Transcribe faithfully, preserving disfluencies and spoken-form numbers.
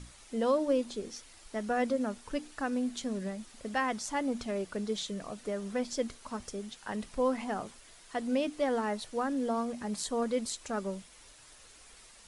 Low wages, the burden of quick-coming children, the bad sanitary condition of their wretched cottage, and poor health had made their lives one long and sordid struggle.